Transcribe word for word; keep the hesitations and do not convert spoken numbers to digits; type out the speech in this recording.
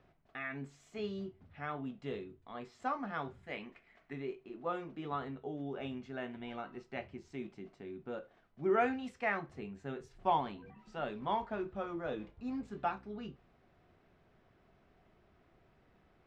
and see how we do. I somehow think that it, it won't be like an all angel enemy like this deck is suited to, but we're only scouting, so it's fine. So, Marco Po Road, into battle we